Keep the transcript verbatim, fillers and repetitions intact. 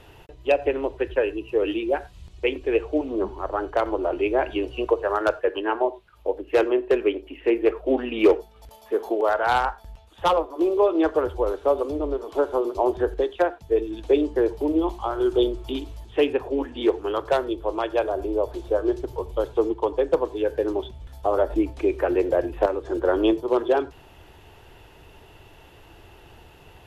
Ya tenemos fecha de inicio de liga, veinte de junio arrancamos la liga y en cinco semanas terminamos oficialmente el veintiséis de julio. Se jugará sábado, domingo, miércoles, jueves, sábado, domingo, miércoles, jueves, son once fechas, del veinte de junio al veintiséis de julio. Me lo acaban de informar ya la liga oficialmente, por eso estoy muy contento porque ya tenemos ahora sí que calendarizar los entrenamientos. Bueno, ya